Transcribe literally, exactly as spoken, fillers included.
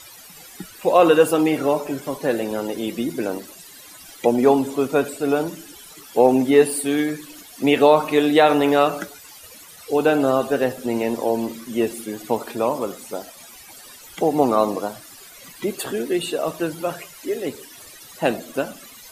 på alle disse mirakelfortellingene i Bibelen, om jomfrufødselen, om Jesu mirakelgjerninger, og denne beretningen om Jesu forklarelse, og mange andre. De tror ikke at det virkelig hendte,